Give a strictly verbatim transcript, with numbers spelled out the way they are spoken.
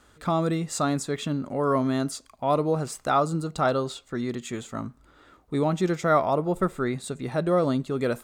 Comedy, science fiction, or romance, Audible has thousands of titles for you to choose from. We want you to try out Audible for free, so if you head to our link, you'll get a